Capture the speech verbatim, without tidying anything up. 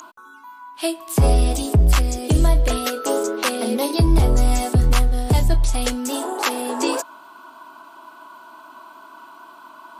Hey teddy, teddy, you're my baby, baby. I know you never ever, never ever play me, play me.